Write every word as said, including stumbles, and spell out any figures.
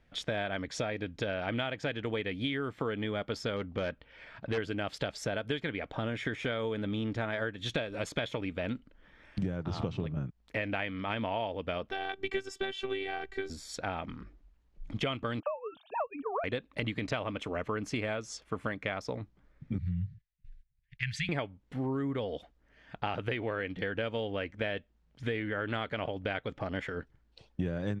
that I'm excited. Uh, I'm not excited to wait a year for a new episode, but there's enough stuff set up. There's going to be a Punisher show in the meantime, or just a, a special event. Yeah, the special um, like, event. And I'm I'm all about that because especially because uh, um, John Byrne wrote it, and you can tell how much reverence he has for Frank Castle. Mm-hmm. And seeing how brutal uh, they were in Daredevil, like that, they are not going to hold back with Punisher. Yeah, and